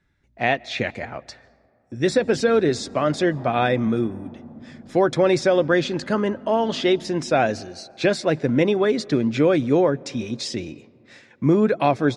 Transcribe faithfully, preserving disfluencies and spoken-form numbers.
At checkout. This episode is sponsored by Mood. four twenty celebrations come in all shapes and sizes, just like the many ways to enjoy your T H C. Mood offers